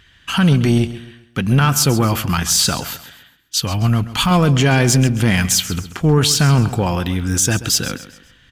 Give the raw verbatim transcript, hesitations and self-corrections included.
honeybee, but not so well for myself. So I want to apologize in advance for the poor sound quality of this episode.